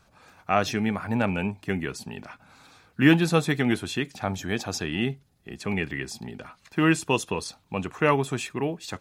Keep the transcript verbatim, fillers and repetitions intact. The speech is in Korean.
아쉬움이 많이 남는 경기였습니다. 류현진 선수의 경기 소식 잠시 후에 자세히 정리해드리겠습니다. 토요일 스포츠 플러스 먼저 프로야구 소식으로 시작합니다.